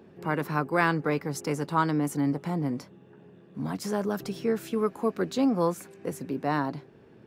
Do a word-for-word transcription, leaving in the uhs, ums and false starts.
Part of how Groundbreaker stays autonomous and independent. Much as I'd love to hear fewer corporate jingles, this would be bad.